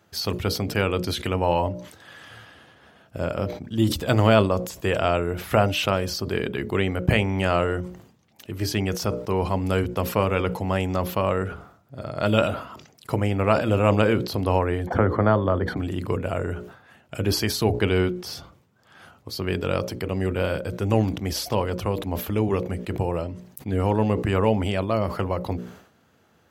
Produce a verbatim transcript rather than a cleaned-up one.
Så presenterade att det skulle vara eh, likt N H L, att det är franchise och det, det går in med pengar. Det finns inget sätt att hamna utanför eller komma innanför. Eh, eller komma in och, eller ramla ut som det har i traditionella liksom, ligor där är det sist åker det ut och så vidare. Jag tycker de gjorde ett enormt misstag. Jag tror att de har förlorat mycket på det. Nu håller de upp att göra om hela själva kon-